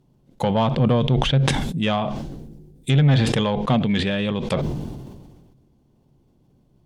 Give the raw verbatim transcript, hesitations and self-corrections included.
kovat odotukset ja ilmeisesti loukkaantumisia ei ollut